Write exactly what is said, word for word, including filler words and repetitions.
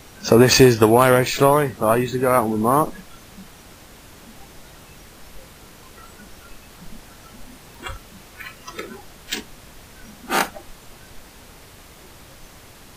So this is the wire edge slurry that I used to go out with Mark.